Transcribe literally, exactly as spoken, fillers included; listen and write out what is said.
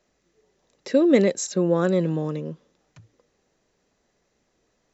two minutes to one in The morning